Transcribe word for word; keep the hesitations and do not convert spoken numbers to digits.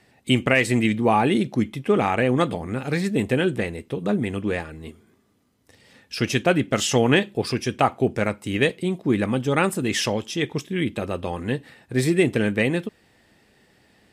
Imprese individuali il cui titolare è una donna residente nel Veneto da almeno due anni. Società di persone o società cooperative in cui la maggioranza dei soci è costituita da donne residenti nel Veneto